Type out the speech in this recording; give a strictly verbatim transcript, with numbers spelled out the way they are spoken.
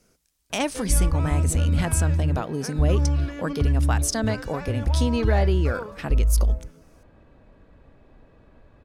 Every single magazine had something about losing weight, or getting a flat stomach, or getting bikini ready, or how to get sculpted.